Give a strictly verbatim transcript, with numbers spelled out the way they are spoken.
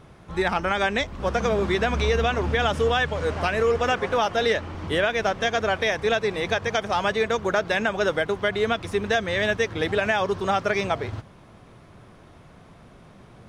දින හඳුනාගන්නේ පොතක වියදම කීයද බලන්න රුපියල් අසූවයි තනි රූල් පොත පිටුව හතළිය. ඒ වගේ තත්ත්වයක් අද රටේ ඇතිලා තියෙනවා. ඒකත් එක්ක අපි සමාජිකයන්ට ගොඩක් දැනනවා. මොකද වැටුප් පැඩීම කිසිම දෙයක් මේ වෙනතෙක් ලැබිලා නැහැ අවුරුදු තුන හතරකින් අපේ.